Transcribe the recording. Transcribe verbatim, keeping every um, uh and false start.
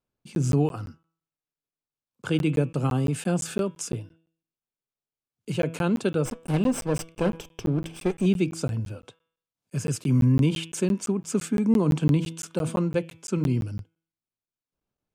so an. Prediger drei, Vers vierzehn. Ich erkannte, dass alles, was Gott tut, für ewig sein wird. Es ist ihm nichts hinzuzufügen und nichts davon wegzunehmen.